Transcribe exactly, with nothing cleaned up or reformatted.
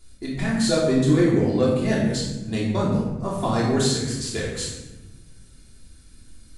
It packs up into a roll of canvas and a bundle of five or six sticks.